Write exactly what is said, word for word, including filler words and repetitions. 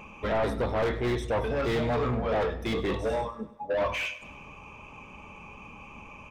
as the high priest of Amun of Thebes.